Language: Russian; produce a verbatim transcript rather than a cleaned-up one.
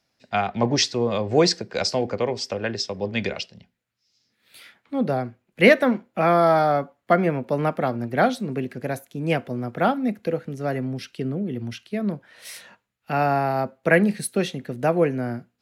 могущество войск, основу которого составляли свободные граждане. Ну да. При этом, помимо полноправных граждан, были как раз-таки неполноправные, которых называли мушкину или мушкену. Про них источников довольно